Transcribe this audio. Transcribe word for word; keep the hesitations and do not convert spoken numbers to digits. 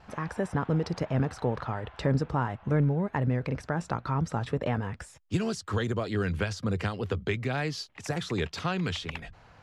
Access not limited to Amex Gold Card. Terms apply. Learn more at americanexpress.com slash with Amex. You know what's great about your investment account with the big guys? It's actually a time machine.